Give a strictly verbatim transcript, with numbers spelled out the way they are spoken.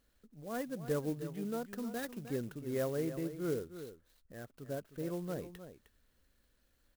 Why the devil did you not come back again to the Allée des Veuves after that fatal night?